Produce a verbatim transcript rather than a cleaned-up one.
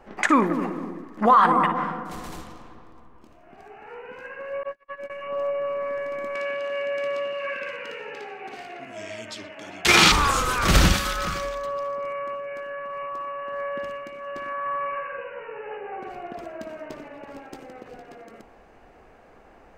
two, one.